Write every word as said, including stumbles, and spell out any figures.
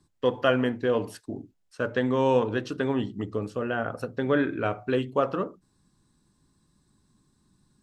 totalmente old school. O sea, tengo, de hecho tengo mi, mi consola, o sea, tengo el- la Play cuatro.